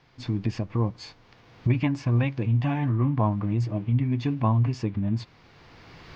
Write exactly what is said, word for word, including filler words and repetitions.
with this approach. We can select the entire room boundaries or individual boundary segments